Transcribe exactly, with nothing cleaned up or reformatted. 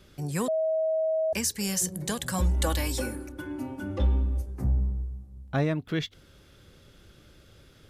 in your s b s dot com dot a u. I am Christian.